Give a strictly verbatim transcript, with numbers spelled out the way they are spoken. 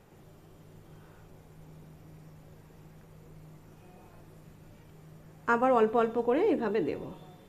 আবার অল্প অল্প করে এইভাবে দেব।